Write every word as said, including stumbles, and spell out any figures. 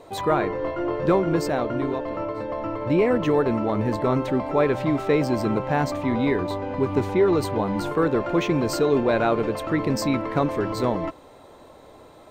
Subscribe. Don't miss out new uploads. The Air Jordan one has gone through quite a few phases in the past few years, with the Fearless ones further pushing the silhouette out of its preconceived comfort zone.